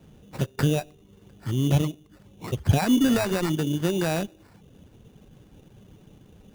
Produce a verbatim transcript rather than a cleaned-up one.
చక్కగా అందరం ఒక ఫ్యామిలీ లాగానండి. నిజంగా